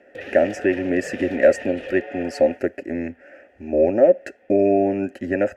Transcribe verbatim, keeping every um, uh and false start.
ganz regelmäßig jeden ersten und dritten Sonntag im Monat und je nach